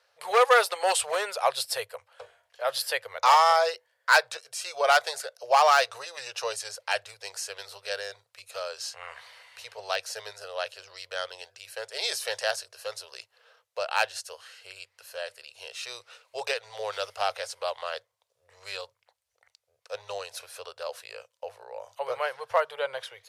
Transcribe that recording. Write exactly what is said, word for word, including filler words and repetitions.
whoever has the most wins, I'll just take them. I'll just take them at that I I do, see what I think. While I agree with your choices, I do think Simmons will get in because mm. people like Simmons and like his rebounding and defense, and he is fantastic defensively. But I just still hate the fact that he can't shoot. We'll get more in another podcast about my real annoyance with Philadelphia overall. Oh, we might. We'll probably do that next week.